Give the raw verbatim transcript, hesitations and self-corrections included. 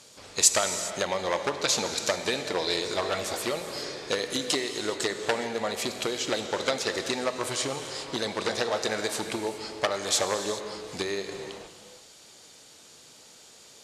están llamando a la puerta, sino que están dentro de la organización eh, y que lo que ponen de manifiesto es la importancia que tiene la profesión y la importancia que va a tener de futuro para el desarrollo de